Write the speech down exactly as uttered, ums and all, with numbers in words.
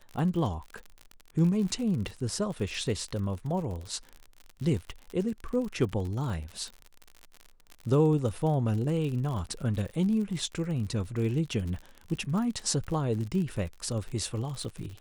and Locke, who maintained the selfish system of morals, lived irreproachable lives. Though the former lay not under any restraint of religion which might supply the defects of his philosophy,